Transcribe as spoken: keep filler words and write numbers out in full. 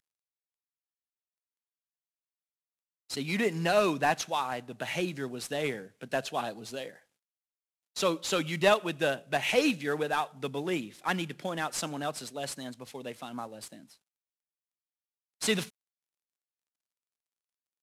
So you didn't know that's why the behavior was there, but that's why it was there. So, so you dealt with the behavior without the belief. I need to point out someone else's less thans before they find my less thans. See, the